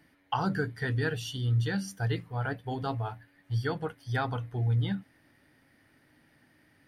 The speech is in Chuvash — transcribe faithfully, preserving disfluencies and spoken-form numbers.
Акӑ кӗпер ҫийӗнче Старик ларать вӑлтапа, йӑпӑрт-япӑрт пулнине.